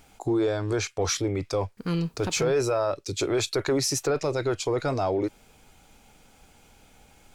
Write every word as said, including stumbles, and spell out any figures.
ďakujem, vieš, pošli mi to. Áno, to čo chápem. Je za, to čo, vieš, to keby si stretla takého človeka na ulici,